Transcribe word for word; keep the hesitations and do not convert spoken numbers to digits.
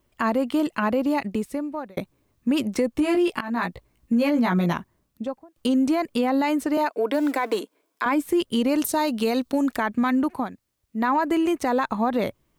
ᱟᱨᱮᱜᱮᱞ ᱟᱨᱮ ᱨᱮᱭᱟᱜ ᱰᱤᱥᱮᱢᱵᱚᱨ ᱨᱮ ᱢᱤᱫ ᱡᱟᱹᱛᱤᱭᱟᱹᱨᱤ ᱟᱱᱟᱴ ᱧᱮᱞ ᱧᱟᱢᱮᱱᱟ, ᱡᱚᱠᱷᱚᱱ ᱤᱱᱰᱤᱭᱟᱱ ᱮᱭᱟᱨᱞᱟᱭᱮᱱᱥ ᱨᱮᱭᱟᱜ ᱩᱰᱟᱹᱱ ᱜᱟᱹᱰᱤ ᱟᱭ ᱥᱤ ᱤᱨᱟᱹᱞ ᱥᱟᱭ ᱜᱮᱞ ᱯᱩᱱ ᱠᱟᱴᱷᱢᱟᱱᱰᱩ ᱠᱷᱚᱱ ᱱᱟᱣᱟ ᱫᱤᱞᱞᱤ ᱪᱟᱞᱟᱜ ᱦᱚᱨ ᱨᱮ